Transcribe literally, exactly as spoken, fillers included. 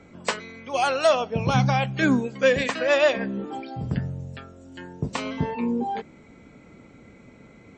Do I love you like I do, baby?